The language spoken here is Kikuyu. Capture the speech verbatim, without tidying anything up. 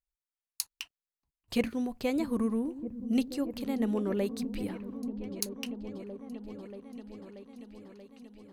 Kĩrurumo kĩa Nyahururu nĩkĩo kĩnene mũno Laikipia.